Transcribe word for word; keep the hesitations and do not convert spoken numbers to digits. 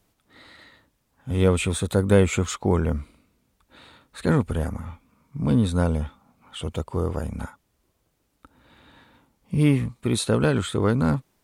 Я учился тогда еще в школе. Скажу прямо, мы не знали, что такое война. И представляли, что война